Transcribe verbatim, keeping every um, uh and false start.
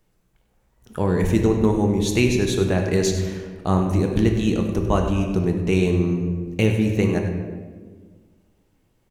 Or if you don't know homeostasis, so that is um, the ability of the body to maintain everything at